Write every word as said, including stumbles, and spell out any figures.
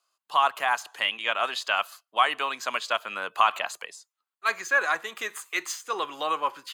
podcast ping. You got other stuff. Why are you building so much stuff in the podcast space? Like I said, I think it's it's still a lot of opportunity